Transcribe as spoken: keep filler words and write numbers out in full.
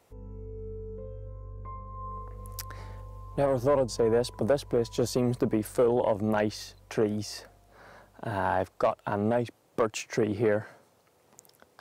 Never thought I'd say this, but this place just seems to be full of nice trees. Uh, I've got a nice birch tree here.